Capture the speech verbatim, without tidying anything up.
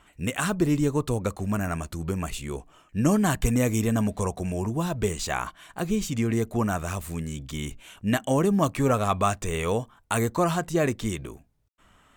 Nĩ aambĩrĩirie gũtonga kumana na matumbĩ macio, no nake nĩ agĩire na mũkoroko mũru wa mbeca, agĩiciria ũrĩa kuona thahabu nyingĩ, na o rĩmwe akĩũraga mbata ĩyo, agĩkora hatiarĩ kĩndũ.